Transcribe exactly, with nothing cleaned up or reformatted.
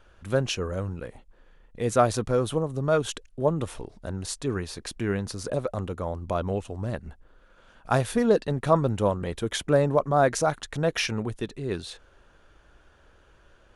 Adventure only is, I suppose, one of the most wonderful and mysterious experiences ever undergone by mortal men. I feel it incumbent on me to explain what my exact connection with it is.